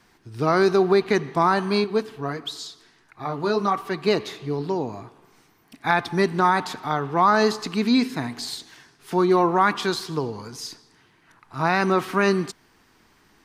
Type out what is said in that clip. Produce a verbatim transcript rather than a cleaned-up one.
Though the wicked bind me with ropes, I will not forget your law. At midnight I rise to give you thanks for your righteous laws. I am a friend